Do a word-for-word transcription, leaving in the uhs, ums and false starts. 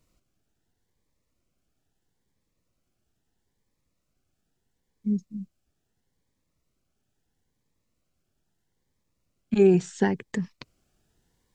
Ujú. Exacto.